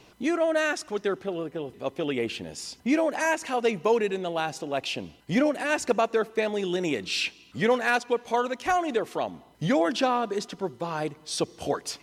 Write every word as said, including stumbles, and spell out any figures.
You don't ask what their political affiliation is. You don't ask how they voted in the last election. You don't ask about their family lineage. You don't ask what part of the county they're from. Your job is to provide support.